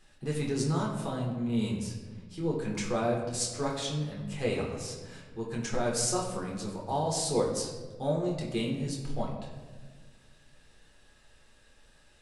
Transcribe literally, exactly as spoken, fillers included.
And if he does not find means, he will contrive destruction and chaos, will contrive sufferings of all sorts, only to gain his point.